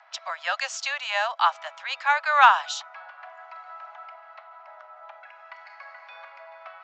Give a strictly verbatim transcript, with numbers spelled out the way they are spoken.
or yoga studio off the three-car garage.